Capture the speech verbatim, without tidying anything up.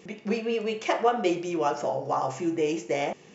we we we kept one baby one for a while a few days there